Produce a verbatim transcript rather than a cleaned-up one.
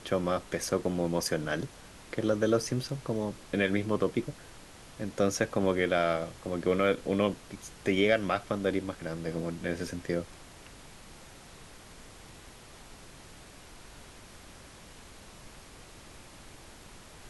mucho más peso como emocional que las de los Simpsons, como en el mismo tópico. Entonces como que la, como que uno, uno te llegan más cuando eres más grande, como en ese sentido.